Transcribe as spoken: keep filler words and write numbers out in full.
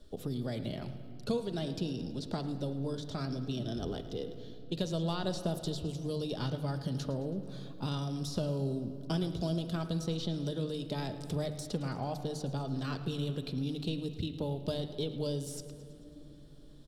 for you right now. COVID nineteen was probably the worst time of being unelected because a lot of stuff just was really out of our control. Um, so unemployment compensation, literally got threats to my office about not being able to communicate with people, but it was